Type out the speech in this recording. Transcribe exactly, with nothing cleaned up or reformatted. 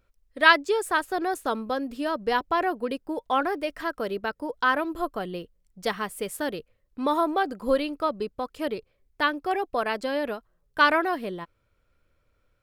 ରାଜ୍ୟ ଶାସନ ସମ୍ବନ୍ଧୀୟ ବ୍ୟାପାରଗୁଡ଼ିକୁ ଅଣଦେଖା କରିବାକୁ ଆରମ୍ଭ କଲେ, ଯାହା ଶେଷରେ ମହମ୍ମଦ୍ ଘୋରୀଙ୍କ ବିପକ୍ଷରେ ତାଙ୍କର ପରାଜୟର କାରଣ ହେଲା ।